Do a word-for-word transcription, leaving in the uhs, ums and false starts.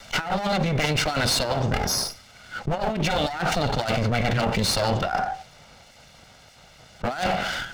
How long have you been trying to solve this? What would your life look like if we could help you solve that? Right?